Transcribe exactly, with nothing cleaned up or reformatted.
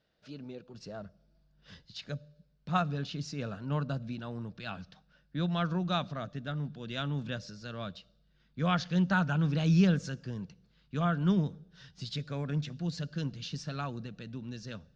Ieri miercuri seara. Zice că Pavel și Sila n-au dat vina unul pe altul. Eu m-aș ruga, frate, dar nu pot, ea nu vrea să se roage. Eu aș cânta, dar nu vrea el să cânte. Eu aș, nu, zice că au început să cânte și să laude pe Dumnezeu.